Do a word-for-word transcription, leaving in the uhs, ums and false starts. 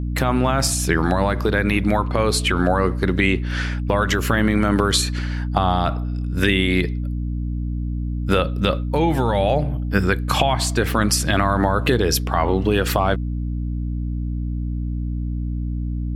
come less. You're more likely to need more posts. You're more likely to be larger framing members. Uh, the the the overall the cost difference in our market is probably a five.